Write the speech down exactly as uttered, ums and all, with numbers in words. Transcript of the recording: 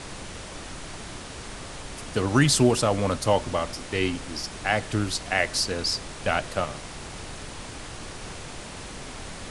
The resource I want to talk about today is actors access dot com.